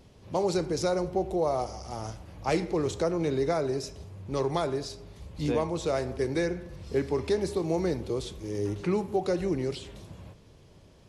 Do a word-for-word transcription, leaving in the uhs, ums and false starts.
Vamos a empezar un poco a, a, a ir por los cánones legales, normales, y sí. vamos a entender el por qué en estos momentos eh, el Club Boca Juniors